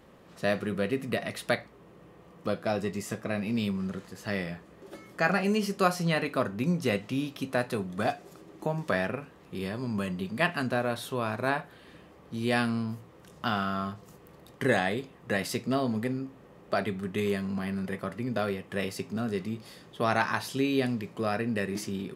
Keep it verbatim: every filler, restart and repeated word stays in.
Saya pribadi tidak expect bakal jadi sekeren ini menurut saya. Karena ini situasinya recording, jadi kita coba compare ya, membandingkan antara suara yang uh, dry, dry signal, mungkin Pak Bude yang mainan recording tahu ya, dry signal, jadi suara asli yang dikeluarin dari si